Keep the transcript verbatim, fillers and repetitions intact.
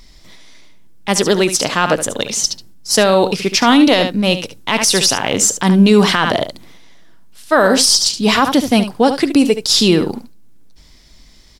as it relates to habits at least. So if you're trying to make exercise a new habit, first, you have to think, what could be the cue?